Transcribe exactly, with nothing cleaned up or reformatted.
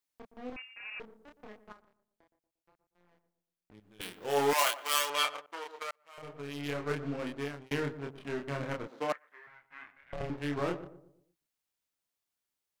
All right, well, uh, of course, uh, part of the uh, reason why you're down here is that you're going to have a site on G Road.